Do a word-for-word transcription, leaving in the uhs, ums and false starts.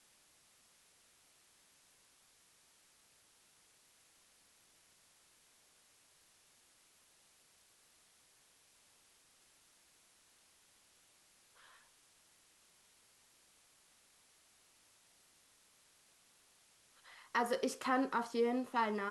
Also ich kann auf jeden Fall